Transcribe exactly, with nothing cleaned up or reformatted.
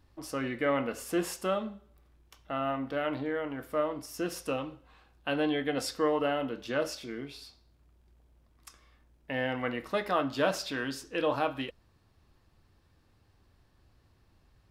So you go into System, um, down here on your phone, System, and then you're going to scroll down to Gestures. And when you click on Gestures, it'll have the